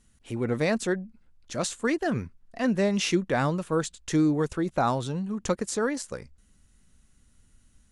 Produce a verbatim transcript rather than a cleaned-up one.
He would have answered, just free them, and then shoot down the first two or three thousand who took it seriously.